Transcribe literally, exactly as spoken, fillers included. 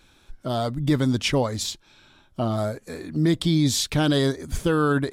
uh, given the choice. Uh, Mickey's kind of third